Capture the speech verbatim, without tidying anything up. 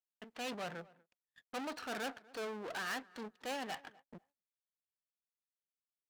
بتاعي برّه، فأمّا اتخرّجت وقعدت وبتاع لأ.